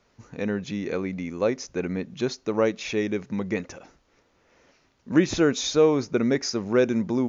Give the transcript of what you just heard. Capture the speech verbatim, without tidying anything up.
energy L E D lights that emit just the right shade of magenta. Research shows that a mix of red and blue